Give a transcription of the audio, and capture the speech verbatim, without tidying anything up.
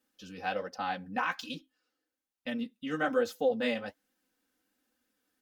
as we had over time, Naki. And you remember his full name.